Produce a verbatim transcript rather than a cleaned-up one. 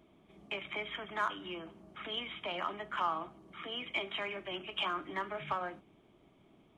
If this was not you, please stay on the call. Please enter your bank account number followed